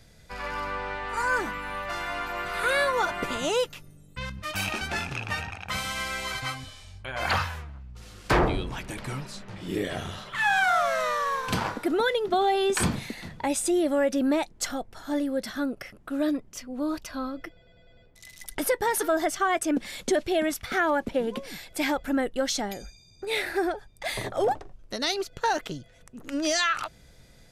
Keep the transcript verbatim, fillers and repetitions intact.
Oh, Power Pig? Uh, do you like that, girls? Yeah. Ah! Good morning, boys. I see you've already met top Hollywood hunk Grunt Warthog. Sir Percival has hired him to appear as Power Pig to help promote your show. Oh. The name's Perky.